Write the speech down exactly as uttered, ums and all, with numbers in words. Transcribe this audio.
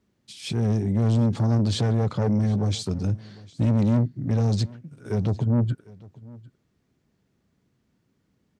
Şey, gözüm falan dışarıya kaymaya başladı. Ne bileyim birazcık e, dokuzuncu